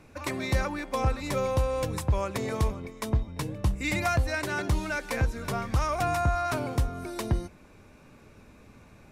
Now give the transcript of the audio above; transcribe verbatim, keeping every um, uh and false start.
Can we are we balling yo, we balling yo. He got an andula cares about my